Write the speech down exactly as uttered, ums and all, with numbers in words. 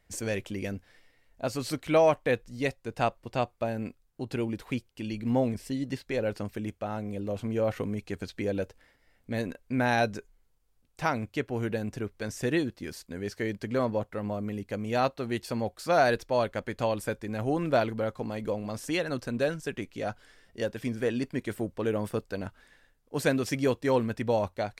Så verkligen. Alltså såklart ett jättetapp att tappa en otroligt skicklig, mångsidig spelare som Filippa Angeldal som gör så mycket för spelet. Men med tanke på hur den truppen ser ut just nu. Vi ska ju inte glömma bort att de har Milika Mijatovic som också är ett sparkapital sett när hon väl börjar komma igång. Man ser nog tendenser tycker jag i att det finns väldigt mycket fotboll i de fötterna. Och sen då Sigiotti Olme tillbaka.